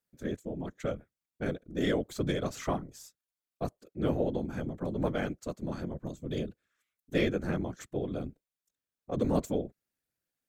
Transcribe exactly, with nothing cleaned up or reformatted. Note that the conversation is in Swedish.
tre två matcher. Men det är också deras chans att nu har de hemmaplan. De har vänt så att de har hemmaplansfördel. Det är den här matchbollen. Ja, de har två.